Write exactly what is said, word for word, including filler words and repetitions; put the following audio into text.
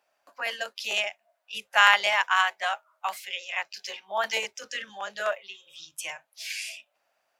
quello che Italia ha da offrire a tutto il mondo e tutto il mondo li invidia.